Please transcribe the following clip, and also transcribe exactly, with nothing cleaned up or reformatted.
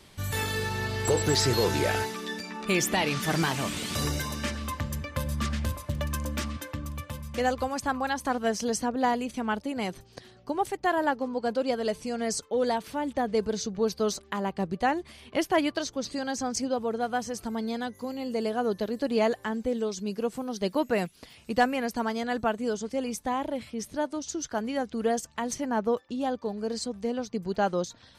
COPE Segovia. Estar informado. ¿Qué tal? ¿Cómo están? Buenas tardes. Les habla Alicia Martínez. ¿Cómo afectará la convocatoria de elecciones o la falta de presupuestos a la capital? Esta y otras cuestiones han sido abordadas esta mañana con el delegado territorial ante los micrófonos de COPE. Y también esta mañana el Partido Socialista ha registrado sus candidaturas al Senado y al Congreso de los Diputados.